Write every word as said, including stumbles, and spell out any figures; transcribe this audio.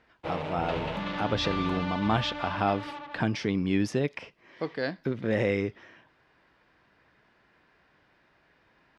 אבל אבא שלי הוא ממש אהב country music. אוקיי. ו...